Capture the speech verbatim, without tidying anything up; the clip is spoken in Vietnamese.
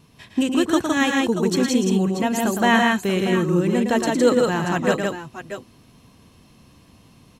Nghị quyết không hai cùng với chương trình một năm sáu ba về đổi mới nâng cao chất lượng và hoạt động